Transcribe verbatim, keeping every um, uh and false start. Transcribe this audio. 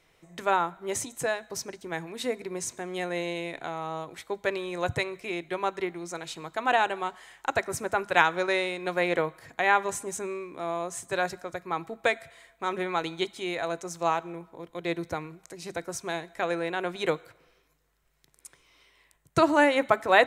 dva měsíce po smrti mého muže, kdy my jsme měli uh, už koupený letenky do Madridu za našima kamarádama a takhle jsme tam trávili nový rok. A já vlastně jsem uh, si teda řekla, tak mám pupek, mám dvě malé děti, ale to zvládnu, odjedu tam. Takže takhle jsme kalili na nový rok. Tohle je pak let,